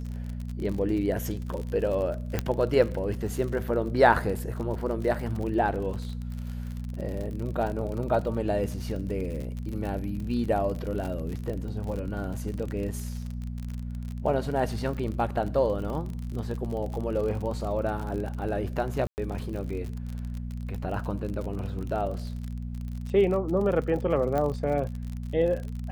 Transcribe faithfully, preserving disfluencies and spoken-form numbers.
y en Bolivia cinco, pero es poco tiempo, ¿viste? Siempre fueron viajes, es como que fueron viajes muy largos. Eh, nunca, no, nunca tomé la decisión de irme a vivir a otro lado, ¿viste? Entonces, bueno, nada, siento que es... Bueno, es una decisión que impacta en todo, ¿no? No sé cómo, cómo lo ves vos ahora a la, a la distancia, pero imagino que, que estarás contento con los resultados. Sí, no, no me arrepiento, la verdad, o sea, eh,